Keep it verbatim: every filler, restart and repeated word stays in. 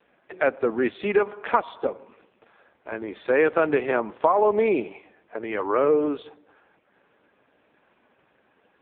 at the receipt of custom. And he saith unto him, Follow me. And he arose